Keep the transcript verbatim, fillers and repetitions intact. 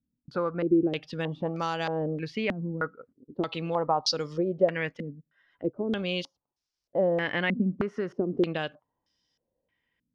so maybe like to mention Mara and Lucia, who were talking more about sort of regenerative economies. Uh, and I think this is something that